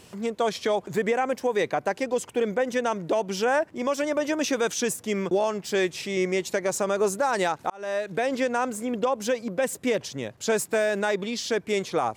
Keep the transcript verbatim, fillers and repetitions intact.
Wybieramy człowieka, takiego, z którym będzie nam dobrze i może nie będziemy się we wszystkim łączyć i mieć tego samego zdania, ale będzie nam z nim dobrze i bezpiecznie przez te najbliższe pięć lat.